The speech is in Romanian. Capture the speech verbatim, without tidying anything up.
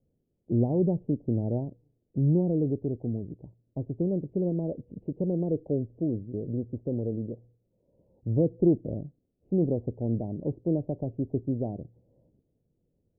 lauda și închinarea nu are legătură cu muzica. Asta este una dintre cele mai mare, cea mai mare confuzie din sistemul religios. Văd trupe, și nu vreau să condamn, o spun așa ca și sesizare.